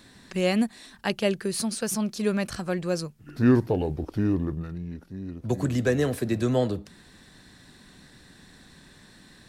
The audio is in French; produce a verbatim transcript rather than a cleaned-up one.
P N, à quelques cent soixante kilomètres à vol d'oiseau. Beaucoup de Libanais ont fait des demandes.